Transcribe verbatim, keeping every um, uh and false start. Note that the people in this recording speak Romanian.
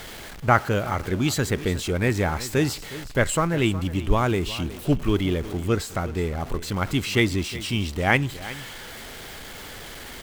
Dacă ar trebui să se pensioneze astăzi, persoanele individuale și cuplurile cu vârsta de aproximativ șaizeci și cinci de ani